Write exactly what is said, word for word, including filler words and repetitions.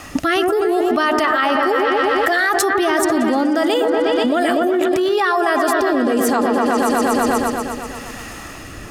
पाइको मुखबाट आएको काँचो प्याजको गन्धले मलाई उल्टी आउला जस्तो हुँदैछ।